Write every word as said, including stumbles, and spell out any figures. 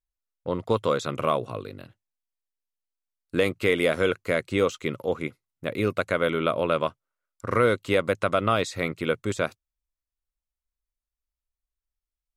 On kotoisan rauhallinen. Lenkkeilijä hölkkää kioskin ohi ja iltakävelyllä oleva, röökiä vetävä naishenkilö pysähtyy